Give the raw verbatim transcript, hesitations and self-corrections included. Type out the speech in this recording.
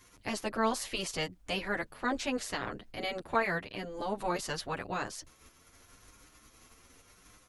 As the girls feasted, they heard a crunching sound and inquired in low voices what it was.